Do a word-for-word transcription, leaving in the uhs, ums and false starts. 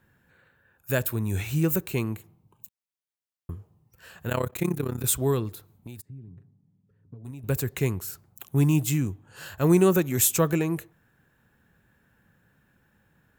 that when you heal the king, and our kingdom in this world needs healing, but we need better kings. We need you. And we know that you're struggling